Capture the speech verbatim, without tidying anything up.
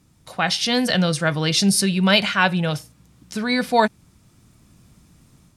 questions and those revelations. So you might have, you know, three or four